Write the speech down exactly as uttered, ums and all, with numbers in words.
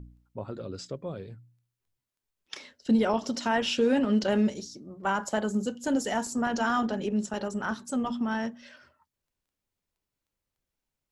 war halt alles dabei. Das finde ich auch total schön und ähm, ich war zwanzig siebzehn das erste Mal da und dann eben zwanzig achtzehn nochmal.